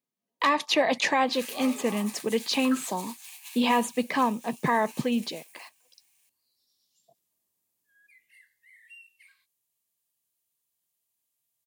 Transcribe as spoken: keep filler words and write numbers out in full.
After a tragic incident with a chainsaw, he has become a paraplegic.